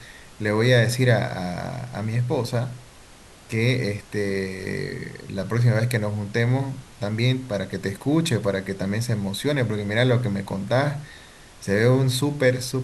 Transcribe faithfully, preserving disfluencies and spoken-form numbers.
Le voy a decir a, a- a mi esposa que este, la próxima vez que nos juntemos, también para que te escuche, para que también se emocione, porque mira lo que me contás, se ve un súper, súper